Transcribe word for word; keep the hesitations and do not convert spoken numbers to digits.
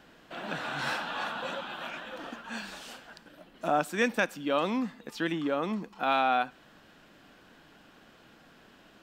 uh, so the internet's young. It's really young. Uh,